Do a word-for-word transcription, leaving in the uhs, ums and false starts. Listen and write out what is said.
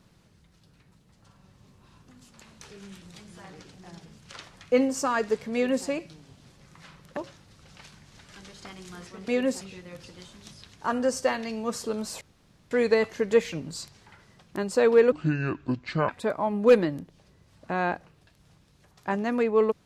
Inside the community. Oh. Understanding Muslims community. through their traditions. Understanding Muslims through their traditions. And so we're looking at the chapter on women. Uh, and then we will look